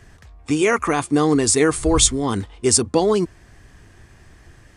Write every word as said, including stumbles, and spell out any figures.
The aircraft known as Air Force One is a Boeing